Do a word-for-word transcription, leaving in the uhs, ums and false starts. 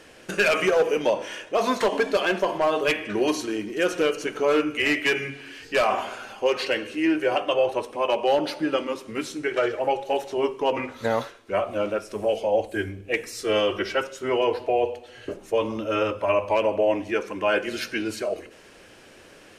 Ja, wie auch immer. Lass uns doch bitte einfach mal direkt loslegen. erster F C Köln gegen, ja, Holstein Kiel. Wir hatten aber auch das Paderborn-Spiel, da müssen wir gleich auch noch drauf zurückkommen. Ja. Wir hatten ja letzte Woche auch den Ex-Geschäftsführer Sport von äh, Paderborn hier. Von daher, dieses Spiel ist ja auch